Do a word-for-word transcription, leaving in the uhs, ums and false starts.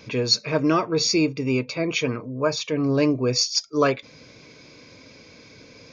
languages have not received the attention Western linguists like